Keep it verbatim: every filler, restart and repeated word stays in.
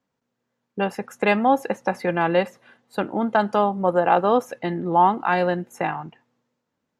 Los extremos estacionales son un tanto moderados en Long Island Sound.